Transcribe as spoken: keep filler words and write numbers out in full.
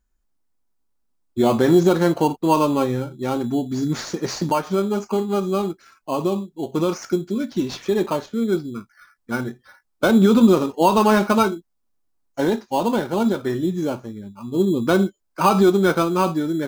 Ya ben izlerken korktum adamdan ya. Yani bu bizim başlarından korkmaz lan. Adam o kadar sıkıntılı ki hiçbir şeyle kaçmıyor gözünden. Yani ben diyordum zaten o adama yakalan evet o adama yakalanacak belliydi zaten yani. Anladın mı? Ben ha diyordum yakalandı ha diyordum